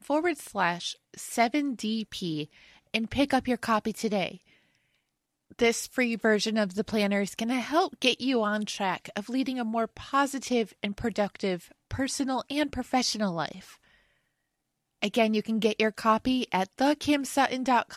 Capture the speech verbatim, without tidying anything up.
forward slash 7DP and pick up your copy today. This free version of the planner is going to help get you on track of leading a more positive and productive personal and professional life. Again, you can get your copy at the kim sutton dot